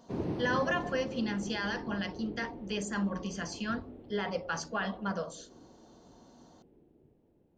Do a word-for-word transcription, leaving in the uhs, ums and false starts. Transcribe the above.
La obra fue financiada con la quinta Desamortización, la de Pascual Madoz.